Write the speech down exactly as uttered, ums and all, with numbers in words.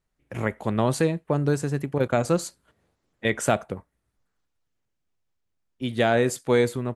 reconoce cuando es ese tipo de casos. Exacto. Y ya después uno